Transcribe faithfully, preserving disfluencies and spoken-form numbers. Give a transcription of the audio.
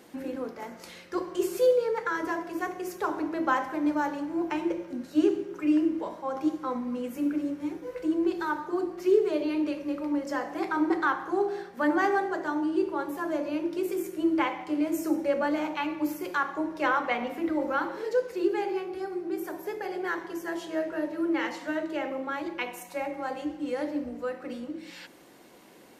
Feel होता है। तो इसीलिए मैं आज आपके साथ इस टॉपिक पे बात करने वाली हूँ। एंड ये क्रीम बहुत ही अमेजिंग क्रीम है। क्रीम में आपको थ्री वेरिएंट देखने को मिल जाते हैं। अब मैं आपको वन बाय वन बताऊंगी कि कौन सा वेरिएंट किस स्किन टाइप के लिए सूटेबल है एंड उससे आपको क्या बेनिफिट होगा। जो थ्री वेरिएंट है उनमें सबसे पहले मैं आपके साथ शेयर कर रही हूँ नेचुरल कैमोमाइल एक्सट्रैक्ट वाली हेयर रिमूवर क्रीम।